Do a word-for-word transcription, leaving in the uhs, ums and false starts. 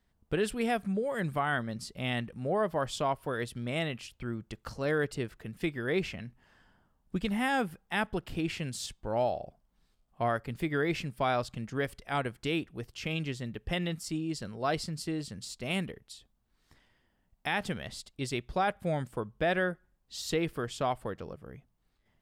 But as we have more environments and more of our software is managed through declarative configuration, we can have application sprawl. Our configuration files can drift out of date with changes in dependencies and licenses and standards. Atomist is a platform for better, safer software delivery.